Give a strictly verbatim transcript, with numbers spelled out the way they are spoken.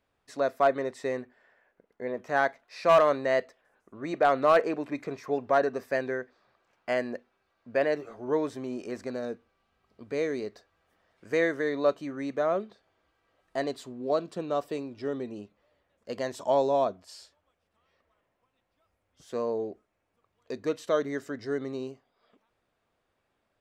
left, five minutes in. We're going to attack. Shot on net. Rebound not able to be controlled by the defender. And Bennett Rosemy is going to bury it. Very, very lucky rebound. And it's one to nothing Germany against all odds. So, a good start here for Germany.